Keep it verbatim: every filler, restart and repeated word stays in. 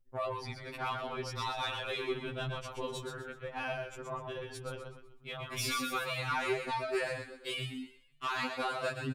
Well, seeing the Cowboys not, I know they would have been that much closer if they had Trevon Diggs, but, you know, it's so funny, I thought that, I thought that the